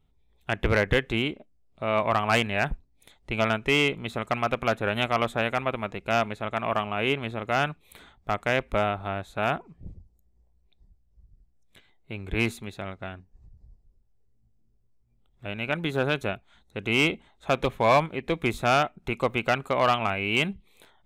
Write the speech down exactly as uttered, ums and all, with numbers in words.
ada berada di e, orang lain ya. Tinggal nanti misalkan mata pelajarannya, kalau saya kan matematika, misalkan orang lain misalkan pakai bahasa Inggris misalkan. Nah ini kan bisa saja. Jadi satu form itu bisa dikopikan ke orang lain